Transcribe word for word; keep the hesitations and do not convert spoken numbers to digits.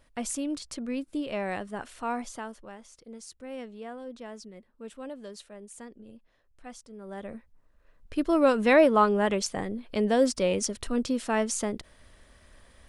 I seemed to breathe the air of that far southwest in a spray of yellow jasmine which one of those friends sent me, pressed in a letter. People wrote very long letters then, in those days of twenty-five cent